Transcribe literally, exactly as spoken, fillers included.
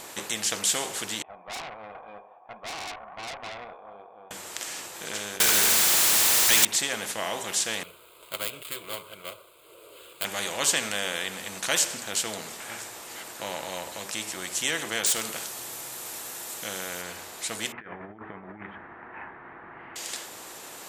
end som så, fordi han var, øh, han var meget, meget øh, øh, agiterende for afholdssagen. Der var ingen tvivl om, han var. Han var jo også en, en, en kristen person, og, og, og gik jo i kirke hver søndag, øh, så vidt det overhovedet var muligt.